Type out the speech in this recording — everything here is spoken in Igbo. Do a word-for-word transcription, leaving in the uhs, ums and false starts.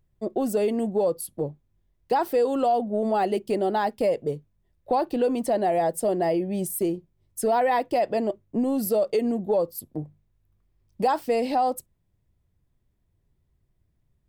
ụzọ Enugu-Otukpor, gafee ụlọọgwụ Ụmụaleke nọ n'aka ekpe, kwọọ kilomita narị atọ na iri ise, tụgharịa aka ekpe n'ụzọ Enugu-Otukpor, gafee Health